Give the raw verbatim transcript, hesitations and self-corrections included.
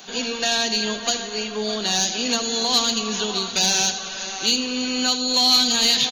إلا ليقربونا إلى الله زلفى إن الله يحب